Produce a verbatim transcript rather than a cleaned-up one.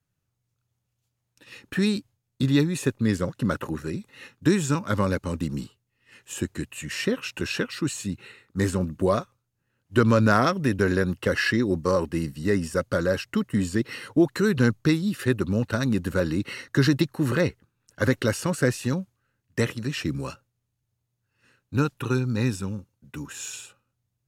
Puis, il y a eu cette maison qui m'a trouvé, deux ans avant la pandémie. Ce que tu cherches te cherche aussi. Maison de bois, de monarde et de laine cachée au bord des vieilles Appalaches tout usées, au creux d'un pays fait de montagnes et de vallées que je découvrais avec la sensation d'arriver chez moi. Notre maison douce.